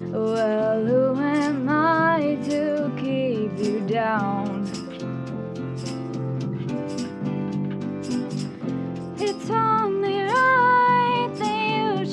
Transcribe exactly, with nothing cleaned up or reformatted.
Well, who am I to keep you down? It's only right